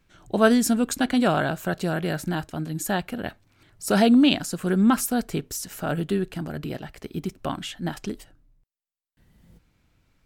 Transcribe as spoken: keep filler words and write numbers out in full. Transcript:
och vad vi som vuxna kan göra för att göra deras nätvandring säkrare. Så häng med så får du massor av tips för hur du kan vara delaktig i ditt barns nätliv.